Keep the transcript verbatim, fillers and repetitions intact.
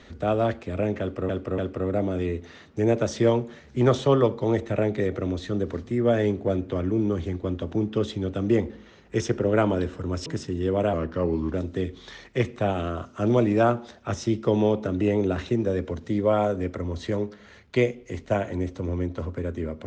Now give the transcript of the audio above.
que arranca el, pro, el, pro, el programa de, de natación, y no solo con este arranque de promoción deportiva en cuanto a alumnos y en cuanto a puntos, sino también ese programa de formación que se llevará a cabo durante esta anualidad, así como también la agenda deportiva de promoción que está en estos momentos operativa.